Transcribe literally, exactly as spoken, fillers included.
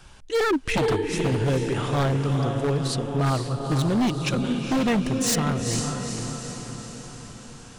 The impudence they heard behind them the voice of Marwa Kuzminicha, who had entered silently.